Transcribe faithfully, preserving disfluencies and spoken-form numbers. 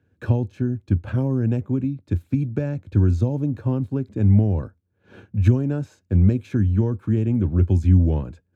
culture, to power and equity, to feedback, to resolving conflict, and more. Join us and make sure you're creating the ripples you want.